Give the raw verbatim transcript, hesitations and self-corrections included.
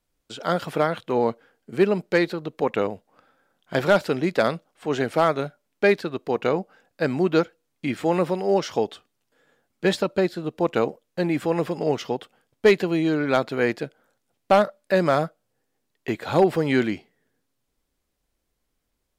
is aangevraagd door Willem Peter de Porto. Hij vraagt een lied aan voor zijn vader Peter de Porto en moeder Yvonne van Oorschot. Beste Peter de Porto en Yvonne van Oorschot, Peter wil jullie laten weten: pa en ma, ik hou van jullie.